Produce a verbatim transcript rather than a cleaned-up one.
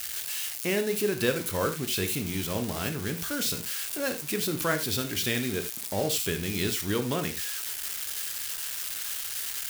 And they get a debit card, which they can use online or in person. And that gives them practice understanding that all spending is real money.